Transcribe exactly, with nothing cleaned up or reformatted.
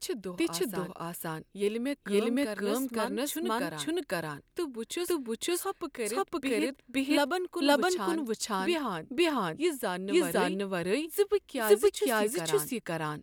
چھِ دۄہ آسان ییٚلہِ مےٚ کٲم کرنس من چھُنہٕ کران تہٕ بہٕ چھُس ژھۄپہٕ کٔرتھ بِہِتھ لبن کُن وٕچھان بیہان یہِ زاننہٕ ورٲے زِ بہٕ کیازِ چھُس یہِ کران۔